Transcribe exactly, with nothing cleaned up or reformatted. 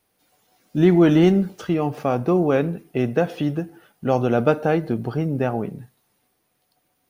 Llywelyn triompha d'Owain et d'Afydd lors de la bataille de Bryn Derwin.